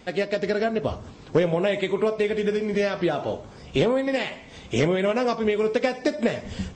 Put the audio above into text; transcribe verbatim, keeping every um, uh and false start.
කයක් ඇති කරගන්න එපා. ඔය මොන එකෙකුටවත් ඒකට ඉඩ දෙන්නේ නැහැ අපි ආපහු. එහෙම වෙන්නේ නැහැ. එහෙම වෙනවා නම් අපි මේගොල්ලොත් එක්ක ඇත්තෙත් නැහැ.